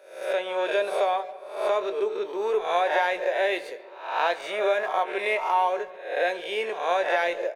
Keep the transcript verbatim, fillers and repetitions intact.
संयोजनसँ सब दुख दूर भऽ जाइत अछि आ जीवन अपने आओर रंगीन भऽ जाइत